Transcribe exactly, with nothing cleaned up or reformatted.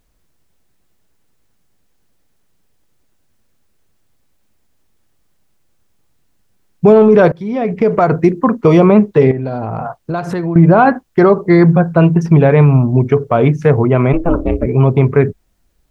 Bueno, mira, aquí hay que partir porque obviamente la, la seguridad creo que es bastante similar en muchos países, obviamente, uno siempre